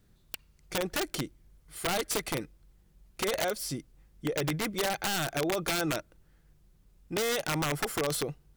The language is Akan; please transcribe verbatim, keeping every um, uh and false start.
Kentucky Fried Chicken K F C yɛ adidibea a ɛwɔ Ghana ne aman foforɔ so.